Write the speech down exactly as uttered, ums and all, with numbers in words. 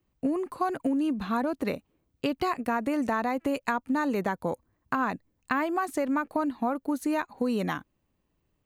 ᱩᱱ ᱠᱷᱚᱱ ᱩᱱᱤ ᱵᱷᱟᱨᱚᱛ ᱨᱮ ᱮᱴᱟᱜ ᱜᱟᱫᱮᱞ ᱫᱟᱨᱟᱭ ᱛᱮ ᱟᱯᱱᱟᱨ ᱞᱮᱫᱟ ᱠᱚ ᱟᱨ ᱟᱭᱢᱟ ᱥᱮᱨᱢᱟ ᱠᱷᱚᱱ ᱦᱚᱲ ᱠᱩᱥᱤᱭᱟᱜ ᱦᱩᱭ ᱮᱱᱟ ᱾